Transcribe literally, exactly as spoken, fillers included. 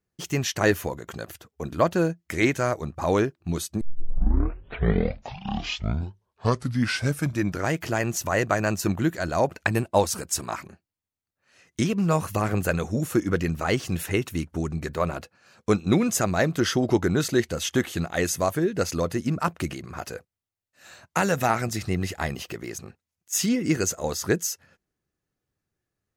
den Stall vorgeknöpft und Lotte, Greta und Paul mussten. Hatte die Chefin den drei kleinen Zweibeinern zum Glück erlaubt, einen Ausritt zu machen. Eben noch waren seine Hufe über den weichen Feldwegboden gedonnert, und nun zermalmte Schoko genüsslich das Stückchen Eiswaffel, das Lotte ihm abgegeben hatte. Alle waren sich nämlich einig gewesen. Ziel ihres Ausritts